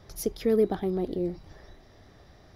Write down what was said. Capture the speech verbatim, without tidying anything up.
securely behind my ear.